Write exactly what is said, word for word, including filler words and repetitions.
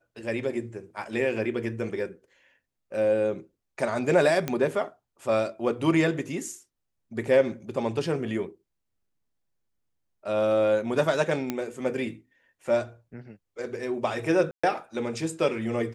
غريبه جدا، عقليه غريبه جدا بجد. آم، كان عندنا لاعب مدافع فودوه ريال بيتيس بكام؟ ب تمنتاشر مليون. آه، المدافع ده كان في مدريد ف مهم. وبعد كده اتباع لمانشستر يونايتد.